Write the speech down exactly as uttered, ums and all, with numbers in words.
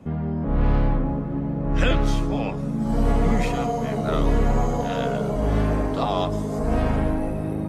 Henceforth, you shall be known as Darth